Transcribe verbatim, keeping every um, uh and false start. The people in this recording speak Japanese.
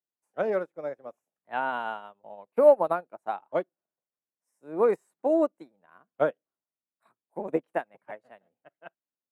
はい、よろしくお願いします。いやー、もう今日もなんかさ、はい。すごいスポーティーなはい。格好で来たね、会社に。